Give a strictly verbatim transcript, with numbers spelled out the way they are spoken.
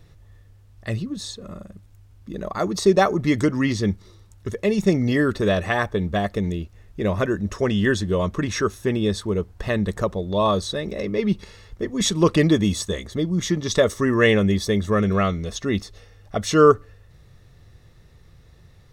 And he was, uh, you know, I would say that would be a good reason. If anything near to that happened back in the, you know, one hundred twenty years ago, I'm pretty sure Phineas would have penned a couple laws saying, hey, maybe maybe we should look into these things. Maybe we shouldn't just have free reign on these things running around in the streets. I'm sure